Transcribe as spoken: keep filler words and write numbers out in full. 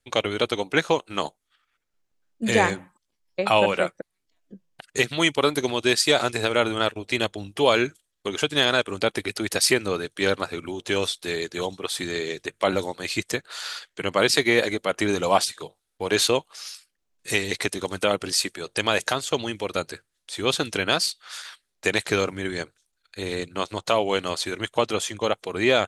Un carbohidrato complejo, no. Eh, Ya, es Ahora, perfecto. es muy importante, como te decía, antes de hablar de una rutina puntual, porque yo tenía ganas de preguntarte qué estuviste haciendo de piernas, de glúteos, de, de hombros y de, de espalda, como me dijiste, pero me parece que hay que partir de lo básico. Por eso eh, es que te comentaba al principio, tema descanso, muy importante. Si vos entrenás, tenés que dormir bien. Eh, no, no está bueno, si dormís cuatro o cinco horas por día,